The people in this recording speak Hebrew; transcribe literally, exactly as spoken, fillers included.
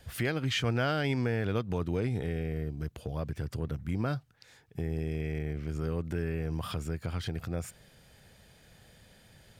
הופיע לראשונה עם לילות ברודווי, בבחורה בתיאטרון הבימה, וזה עוד מחזה ככה שנכנס